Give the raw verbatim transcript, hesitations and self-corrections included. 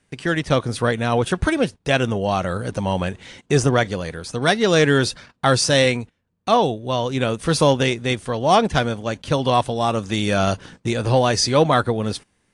security tokens right now, which are pretty much dead in the water at the moment, is the regulators. The regulators are saying, oh, well, you know, first of all, they, they for a long time have like killed off a lot of the, uh, the, the whole I C O market when it was